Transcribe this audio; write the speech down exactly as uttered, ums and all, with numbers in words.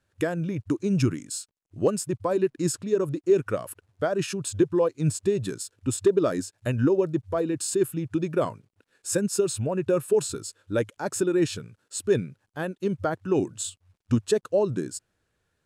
can lead to injuries. Once the pilot is clear of the aircraft, parachutes deploy in stages to stabilize and lower the pilot safely to the ground. Sensors monitor forces like acceleration, spin, and impact loads. To check all this,